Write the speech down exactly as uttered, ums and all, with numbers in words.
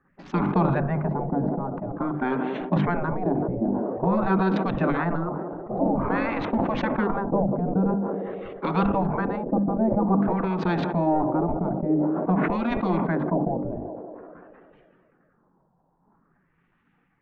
सख्त और ज़िद्दी किस्म का इसका छिलका होता है, उसमें नमी रहती है। और ज़्यादा इसको जलाए ना, तो मैं इसको खुशक करना धूप के अंदर, अगर धूप में नहीं तो तवे के ऊपर थोड़ा सा इसको गर्म करके तो फौरी तौर पर इसको कूट लें।